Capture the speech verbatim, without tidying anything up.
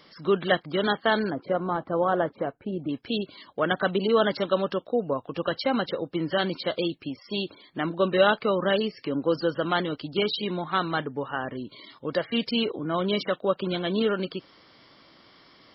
Goodluck Jonathan na chama tawala cha P D P wanakabiliwa na changamoto kubwa kutoka chama cha upinzani cha A P C na mgombea wake wa urais, kiongozi wa zamani wa kijeshi Muhammad Buhari. Utafiti unaonyesha kuwa kinyang'anyiro ni